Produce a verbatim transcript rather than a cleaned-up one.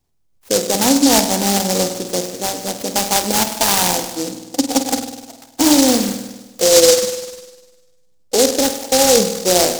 Você é mais nova, né? Ela fica, já, já tinha passado minha fase. é, outra coisa